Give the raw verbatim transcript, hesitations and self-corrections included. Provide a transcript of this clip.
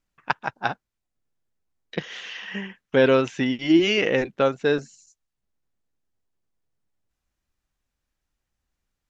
Pero sí, entonces,